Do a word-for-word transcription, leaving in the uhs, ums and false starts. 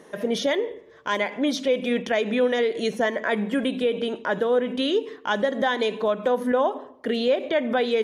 Definition: an administrative tribunal is an adjudicating authority other than a court of law created by a